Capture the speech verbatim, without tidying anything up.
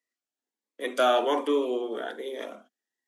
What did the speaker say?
انت برضو يعني